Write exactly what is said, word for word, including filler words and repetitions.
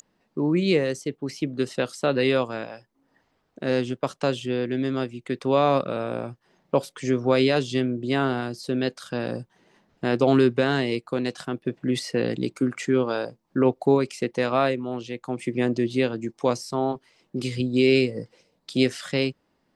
Oui, heu, c'est possible de faire ça. D'ailleurs, heu heu, je partage, heu, le même avis que toi. Heu, lorsque je voyage, j'aime bien, heu, se mettre, heu heu, dans le bain et connaître un peu plus, heu, les cultures, heu, locaux et cetera et manger, comme tu viens de dire, du poisson grillé, heu, qui est frais.